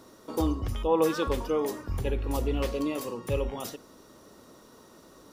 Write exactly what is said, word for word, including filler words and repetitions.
Con, todo lo hice con Trevor, que era el que más dinero tenía, pero usted lo puede hacer.